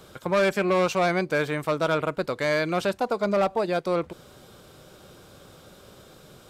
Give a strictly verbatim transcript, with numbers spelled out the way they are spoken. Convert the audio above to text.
¿Cómo decirlo suavemente sin faltar el respeto? Que nos está tocando la polla todo el...